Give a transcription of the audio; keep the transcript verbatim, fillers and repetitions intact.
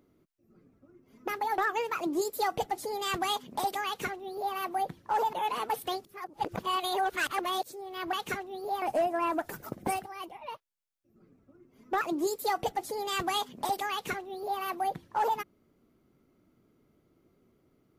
Boy, don't really about the G T O pick what you in that boy. They go that country, yeah, that boy. Oh, yeah, dirty that boy stink. Oh, they who fight that boy, she in that boy country, yeah, ugly that boy. Ugly that dirty. Boy, the G T O pick what you in that boy. They go that country, yeah, that boy. Oh, yeah,